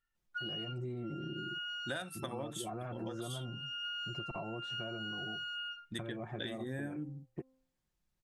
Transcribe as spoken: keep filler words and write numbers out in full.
الأيام دي لا، ما تتعوضش ما بنرجع لها تتعوضش. بالزمن، ما تتعوضش فعلا. لو دي خلى كانت الواحد يعرف كده. ايام